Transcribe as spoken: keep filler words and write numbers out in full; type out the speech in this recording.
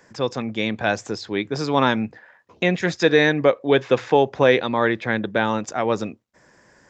until it's on Game Pass this week. This is one I'm interested in, but with the full plate I'm already trying to balance, I wasn't